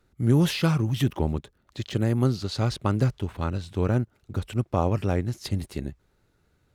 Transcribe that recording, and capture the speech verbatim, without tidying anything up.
مےٚ اوس شہہ روٗزِتھ گومُت ز چنئی منٛز زٕ ساس پندہَ طوفانس دوران گژھٕ نہٕ پاور لاینہ ژھیٚنتھ ینہ۔